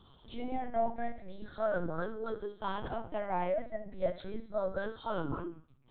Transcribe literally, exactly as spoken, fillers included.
Junior Norbert V. Holman was the son of Darius and Beatrice Vogel Holman.